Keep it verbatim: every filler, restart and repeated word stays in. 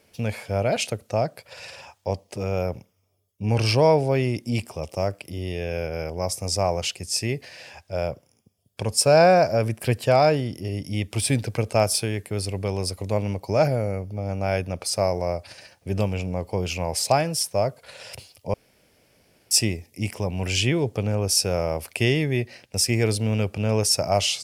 решток, так, от е, моржової ікла, так, і, е, власне, залишки ці. Е, про це відкриття і, і про цю інтерпретацію, яку ви зробили з закордонними колегами, навіть написала відомий науковий журнал Science, так. Ці ікла моржів опинилися в Києві. Наскільки я розумію, вони опинилися аж